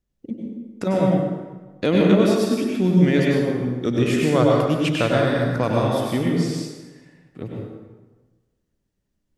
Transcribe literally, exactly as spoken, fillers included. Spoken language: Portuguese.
Então, eu, eu assisto de tudo mesmo. Eu, eu deixo a crítica, né, aclamar os filmes. Eu-